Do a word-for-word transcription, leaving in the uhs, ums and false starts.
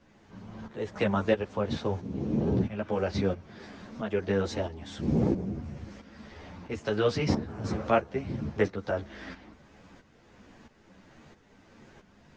esquemas de refuerzo en la población mayor de doce años. Estas dosis hacen parte del total